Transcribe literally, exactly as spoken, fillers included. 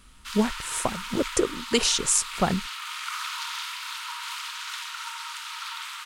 What fun! What delicious fun!